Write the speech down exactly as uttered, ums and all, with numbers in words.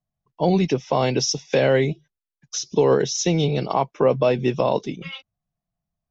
only to find a safari explorer singing an opera by Vivaldi.